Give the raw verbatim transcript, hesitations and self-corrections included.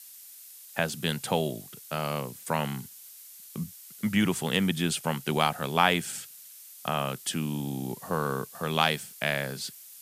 has been told uh, from beautiful images from throughout her life uh, to her her life as